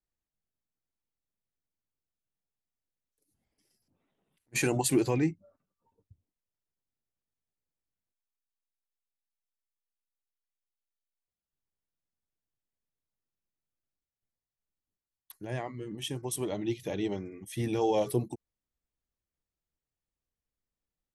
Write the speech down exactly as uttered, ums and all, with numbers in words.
مش الموسم الايطالي؟ لا يا عم، مش الموسم الامريكي تقريبا، في اللي هو توم